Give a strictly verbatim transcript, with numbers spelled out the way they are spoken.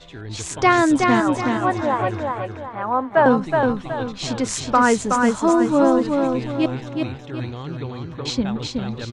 Stand down, one leg, now on both. She despises the whole world. During ongoing